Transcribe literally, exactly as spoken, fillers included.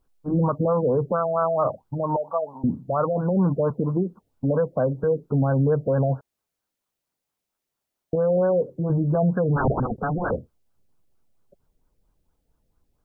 कि मतलब ऐसा मैं मौका बार बार नहीं मिलता है, फिर भी मेरे साइड से तुम्हारे लिए पहला से ये विज्ञान से रिलेटेड है, ठीक है।